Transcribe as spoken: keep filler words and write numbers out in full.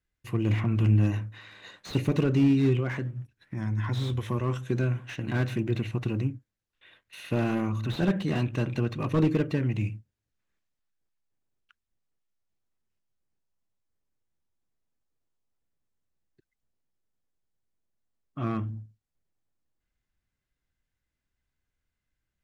فل الحمد لله. بس الفترة دي الواحد يعني حاسس بفراغ كده عشان قاعد في البيت الفترة دي. فكنت بسألك يعني انت انت بتبقى فاضي كده بتعمل ايه؟ اه.